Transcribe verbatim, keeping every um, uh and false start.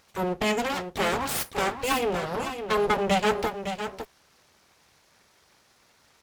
amb pedra, calç, còpia i maó, amb embegat, embegat.